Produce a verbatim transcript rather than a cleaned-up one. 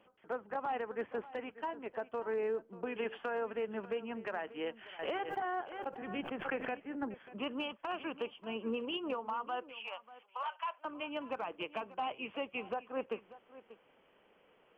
разговаривали со стариками, которые были в свое время в Ленинграде. Это потребительская картина, вернее, прожиточный, не минимум, а вообще в блокадном Ленинграде, когда из этих закрытых